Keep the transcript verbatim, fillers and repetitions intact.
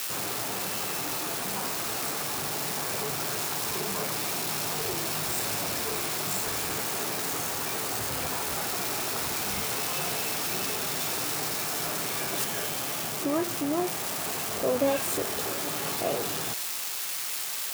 What? What? Oh, that's it. Hey.